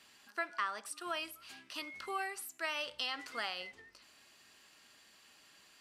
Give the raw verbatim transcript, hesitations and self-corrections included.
From Alex Toys, can pour, spray, and play.